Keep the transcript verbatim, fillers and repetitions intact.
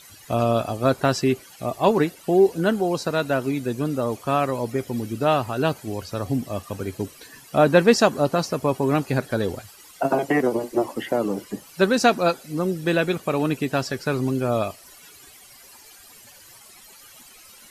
هغه تاسې اوري، خو نن به ورسره د هغوی د ژوند او کار او بیا په موجوده حالاتو ورسره هم خبرې کوو. درویش صاحب، تاسو ته په پروګرام کې هر کله وایي. ډېره مننه، خوشحاله اوسئ. درویش صاحب، زموږ بېلابېل خپرونې کې تاسو اکثر زموږ